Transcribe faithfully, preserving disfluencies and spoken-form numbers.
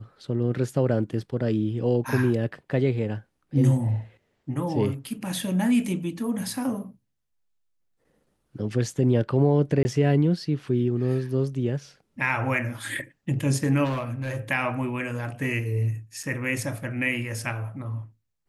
solo restaurantes por ahí o Ah, comida ca- callejera. En, no, sí, no, ¿qué pasó? ¿Nadie te invitó a un asado? no, pues tenía como trece años y fui unos dos días. Ah, bueno, entonces no, no estaba muy bueno darte cerveza, fernet y asado, no.